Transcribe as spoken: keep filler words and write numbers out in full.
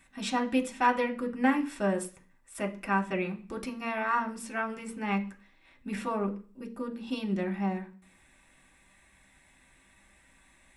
"I shall bid father good night first," said Catherine, putting her arms round his neck before we could hinder her.